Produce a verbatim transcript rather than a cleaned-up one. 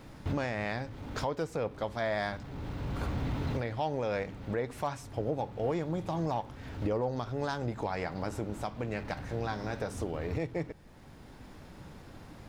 แหมเขาจะเสิร์ฟกาแฟในห้องเลยเบรคฟาสต์ผมก็บอกโอ้ยังไม่ต้องหรอกเดี๋ยวลงมาข้างล่างดีกว่าอยากมาซึมซับบรรยากาศข้างล่างน่าจะสวย